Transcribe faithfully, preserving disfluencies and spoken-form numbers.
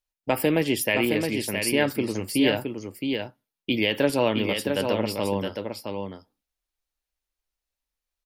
Va fer magisteri i es llicencià en filosofia, filosofia i lletres a la Universitat de Barcelona.